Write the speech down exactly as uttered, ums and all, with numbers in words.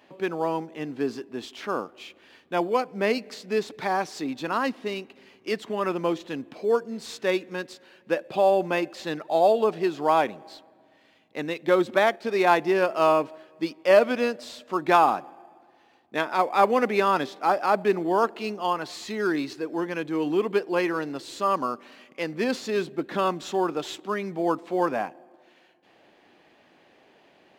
up in Rome and visit this church. Now, what makes this passage, and I think it's one of the most important statements that Paul makes in all of his writings, and it goes back to the idea of the evidence for God. Now, I, I want to be honest. I, I've been working on a series that we're going to do a little bit later in the summer, and this has become sort of the springboard for that.